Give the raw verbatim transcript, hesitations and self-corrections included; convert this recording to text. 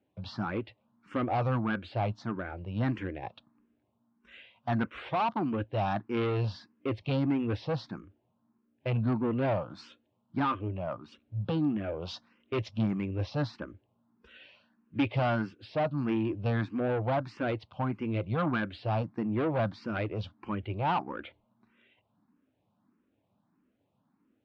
website from other websites around the internet. And the problem with that is it's gaming the system. And Google knows, Yahoo knows, Bing knows it's gaming the system. Because suddenly there's more websites pointing at your website than your website is pointing outward.